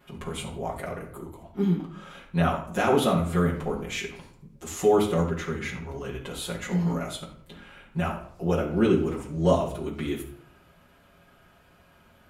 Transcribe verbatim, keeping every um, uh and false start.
some person walk out at Google. Mm-hmm. Now, that was on a very important issue, the forced arbitration related to sexual mm-hmm. harassment. Now, what I really would have loved would be if